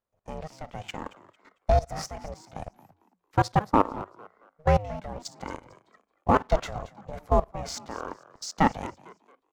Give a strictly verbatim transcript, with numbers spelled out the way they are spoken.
in this literature is the second step. First of all, we need to understand what to do before we start studying